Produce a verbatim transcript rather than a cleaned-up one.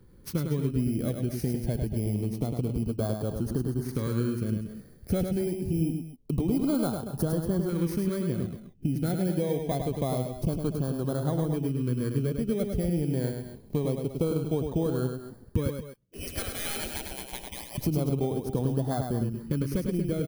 It's not going to be of the same type of game. It's not going to be the backups. It's going to be the starters. And trust me, he, believe it or not, Giants fans are listening right now. He's not going to go five for five, ten for ten, no matter how long they leave him in there. Because I think they left Kenny in there for like the third and fourth quarter. But it's inevitable. It's going to happen. And the second he does